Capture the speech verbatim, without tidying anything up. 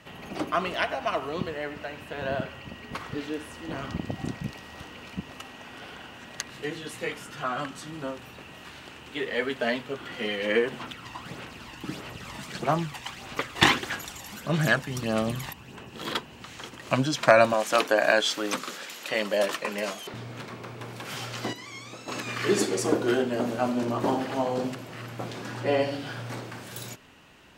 I mean, I got my room and everything set up. It's just, you know, it just takes time to, you know, get everything prepared. But I'm, I'm happy now. I'm just proud of myself that Ashley came back, and now it just feels so good now that I'm in my own home. And